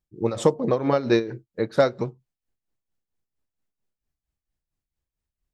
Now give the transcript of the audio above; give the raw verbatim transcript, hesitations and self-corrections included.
Una sopa normal de, exacto.